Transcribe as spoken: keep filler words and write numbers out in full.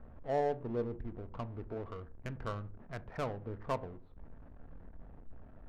All the little people come before her, in turn, and tell their troubles.